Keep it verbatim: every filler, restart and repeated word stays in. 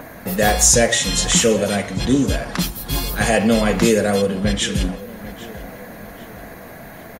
that section to show that I could do that. I had no idea that I would eventually